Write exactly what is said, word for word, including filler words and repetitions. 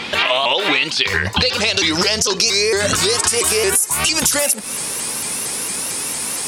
all winter. They can handle your rental gear, lift tickets, even transport.